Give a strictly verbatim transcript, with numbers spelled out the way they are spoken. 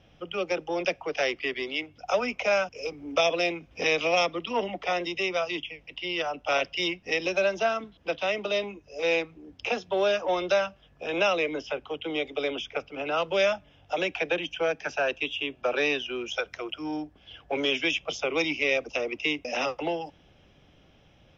ردووە گەر بۆندە کۆتایی پێبینین ئەوەی کە با بڵێن ڕابردووە هەموو کاندیدەی یەکێتی یان پارتی لە دەرەنجام دەتوانین بڵێن کەس بەوەی ئەوەندە ناڵێ من سەرکەوتوم یەک بڵێ مشکەستم هێنا بۆیە ئەمەی کە دەری چووە کەسایەتێکی بەڕێز و سەرکەوتوو و مێژوێکی پرسەروەری هەیە بە تایبەتی هەموو